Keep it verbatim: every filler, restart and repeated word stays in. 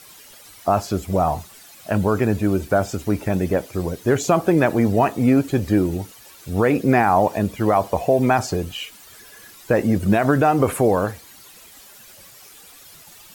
us as well. And we're going to do as best as we can to get through it. There's something that we want you to do right now and throughout the whole message that you've never done before.